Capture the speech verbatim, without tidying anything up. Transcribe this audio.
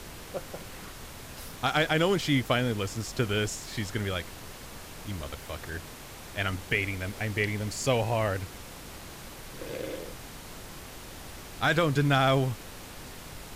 I, I know when she finally listens to this, she's gonna be like, you motherfucker. And I'm baiting them. I'm baiting them so hard. I don't deny